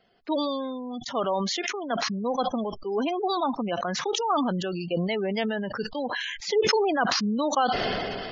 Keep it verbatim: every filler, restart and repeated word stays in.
고통처럼 슬픔이나 분노 같은 것도 행복만큼 약간 소중한 감정이겠네. 왜냐면은 그 또 슬픔이나 분노가